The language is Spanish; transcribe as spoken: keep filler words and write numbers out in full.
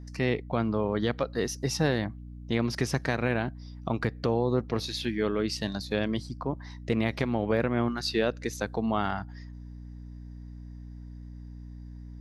Es que cuando ya pa- es, esa, digamos que esa carrera, aunque todo el proceso yo lo hice en la Ciudad de México, tenía que moverme a una ciudad que está como a